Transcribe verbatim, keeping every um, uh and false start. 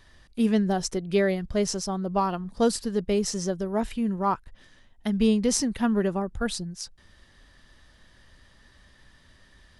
Even thus did Geryon place us on the bottom, close to the bases of the rough-hewn rock, and being disencumbered of our persons.